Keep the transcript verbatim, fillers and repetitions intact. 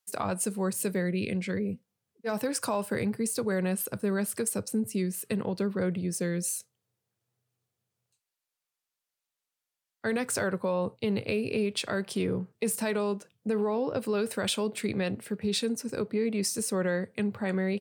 odds of worse severity injury. The authors call for increased awareness of the risk of substance use in older road users. Our next article, in A H R Q, is titled, The Role of Low Threshold Treatment for Patients with Opioid Use Disorder in Primary